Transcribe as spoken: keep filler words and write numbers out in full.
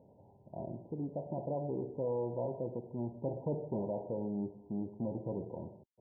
Czyli tak naprawdę jest to walka z taką percepcją raczej niż merytoryką.